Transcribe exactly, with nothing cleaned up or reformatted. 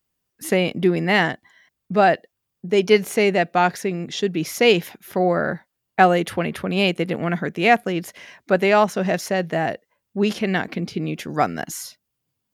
saying doing that. But they did say that boxing should be safe for L A twenty twenty-eight. They didn't want to hurt the athletes, but they also have said that we cannot continue to run this.